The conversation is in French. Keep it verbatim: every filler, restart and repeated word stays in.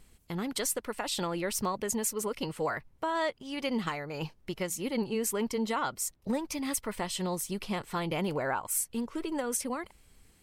And I'm just the professional your small business was looking for. But you didn't hire me because you didn't use LinkedIn Jobs. LinkedIn has professionals you can't find anywhere else, including those who aren't